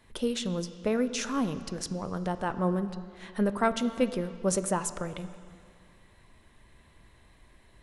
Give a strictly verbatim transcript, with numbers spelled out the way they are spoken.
Occasion was very trying to Miss Moreland at that moment, and the crouching figure was exasperating.